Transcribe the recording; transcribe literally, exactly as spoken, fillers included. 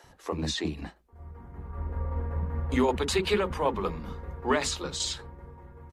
from the scene. Your particular problem, restless.